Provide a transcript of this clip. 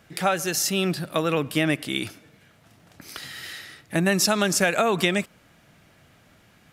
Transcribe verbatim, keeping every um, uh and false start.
because this seemed a little gimmicky. And then someone said, oh, gimmick?